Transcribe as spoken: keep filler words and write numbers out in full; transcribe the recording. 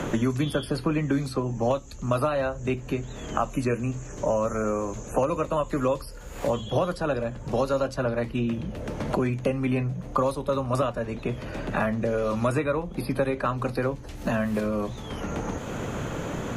You been successful in doing so. बहुत मजा आया देख के आपकी जर्नी, और फॉलो करता हूँ आपके व्लॉग्स, और बहुत अच्छा लग रहा है, बहुत ज्यादा अच्छा लग रहा है कि कोई टेन मिलियन क्रॉस होता है तो मजा आता है देख के। एंड uh, मजे करो, इसी तरह काम करते रहो, एंड uh,